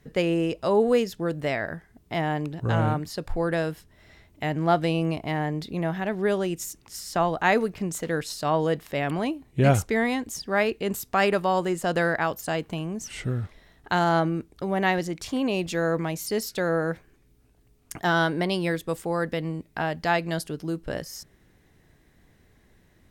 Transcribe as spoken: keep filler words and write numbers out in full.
They always were there and right. um, supportive and loving, and, you know, had a really solid, I would consider solid family yeah. experience, right? In spite of all these other outside things. Sure. Um, when I was a teenager, my sister, um, many years before, had been uh, diagnosed with lupus.